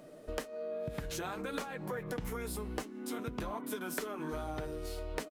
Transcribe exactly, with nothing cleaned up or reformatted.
Shine the light, break the prism, turn the dark to the sunrise.